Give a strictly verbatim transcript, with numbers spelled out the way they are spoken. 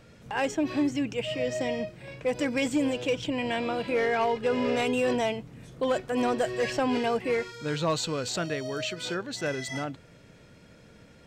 I sometimes do dishes, and if they're busy in the kitchen and I'm out here, I'll give them a menu and then we'll let them know that there's someone out here. There's also a Sunday worship service that is not